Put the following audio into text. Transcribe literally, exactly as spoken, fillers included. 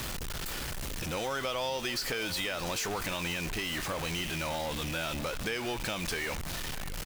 And don't worry about all these codes yet. Unless you're working on the N P, you probably need to know all of them then, but they will come to you.